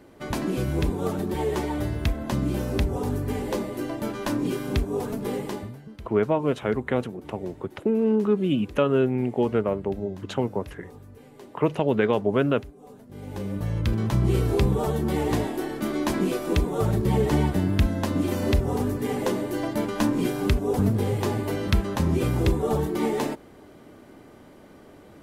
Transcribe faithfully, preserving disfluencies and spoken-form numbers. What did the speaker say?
그 외박을 자유롭게 하지 못하고 그 통금이 있다는 거는 난 너무 못 참을 것 같아. 그렇다고 내가 뭐 맨날